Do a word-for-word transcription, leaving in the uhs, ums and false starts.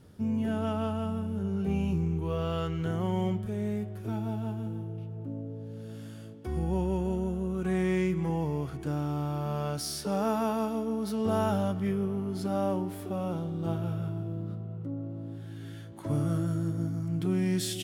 Minha língua não pecar, porém mordaça os lábios ao falar. Quando